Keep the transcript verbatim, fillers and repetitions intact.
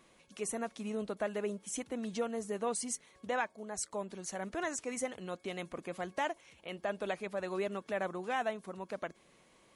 y que se han adquirido un total de veintisiete millones de dosis de vacunas contra el sarampión. Es que dicen no tienen por qué faltar. En tanto, la jefa de gobierno, Clara Brugada, informó que a partir